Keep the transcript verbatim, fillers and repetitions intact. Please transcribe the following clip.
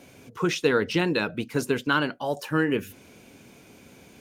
push their agenda because there's not an alternative